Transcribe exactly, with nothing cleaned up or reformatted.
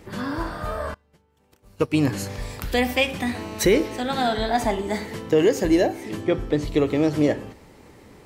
¿Qué opinas? Perfecta. ¿Sí? Solo me dolió la salida. ¿Te dolió la salida? Sí. Yo pensé que lo que más, mira.